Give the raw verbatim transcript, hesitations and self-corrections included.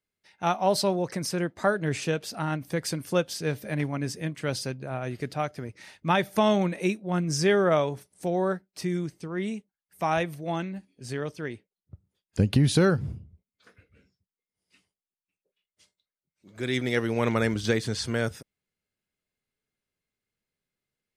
Uh, also, we'll consider partnerships on fix and flips if anyone is interested. Uh, you could talk to me. My phone, eight one zero, four two three, five one zero three. Thank you, sir. Good evening, everyone. My name is Jason Smith.